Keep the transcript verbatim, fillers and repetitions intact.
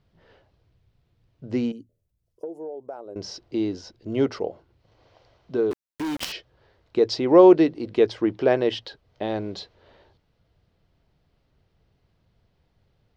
the overall balance is neutral. The beach gets eroded, it gets replenished, and